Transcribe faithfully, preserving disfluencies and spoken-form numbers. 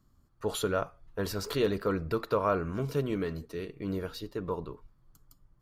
Pour cela, elle s'inscrit à l'école doctorale Montaigne Humanités, Université Bordeaux.